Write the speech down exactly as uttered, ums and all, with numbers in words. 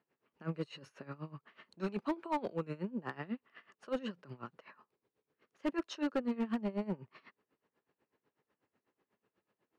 남겨주셨어요. 눈이 펑펑 오는 날 써주셨던 것 같아요. 새벽 출근을 하는